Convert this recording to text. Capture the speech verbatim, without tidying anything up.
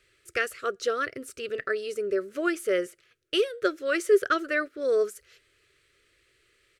discuss how Jon and Stephen are using their voices and the voices of their wolves